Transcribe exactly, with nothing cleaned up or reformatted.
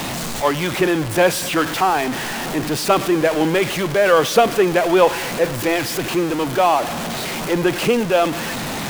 or you can invest your time into something that will make you better or something that will advance the kingdom of God. In the kingdom,